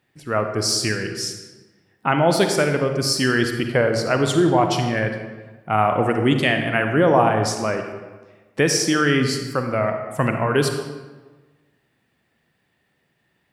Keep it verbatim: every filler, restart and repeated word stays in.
throughout this series. I'm also excited about this series because I was rewatching it uh, over the weekend, and I realized like this series from the from an artist